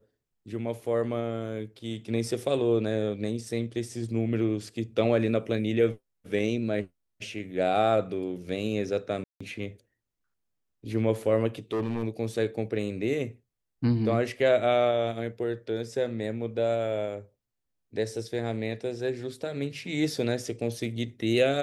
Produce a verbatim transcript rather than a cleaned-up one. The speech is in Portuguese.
de uma forma que, que nem você falou, né? Nem sempre esses números que estão ali na planilha vêm mastigado, vêm exatamente de uma forma que todo mundo consegue compreender. Então, Uhum. acho que a, a a importância mesmo da, dessas ferramentas é justamente isso, né? Você conseguir ter